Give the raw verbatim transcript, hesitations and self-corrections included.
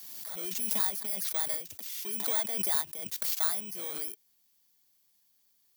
cozy cashmere sweaters, sleek leather jackets, fine jewelry,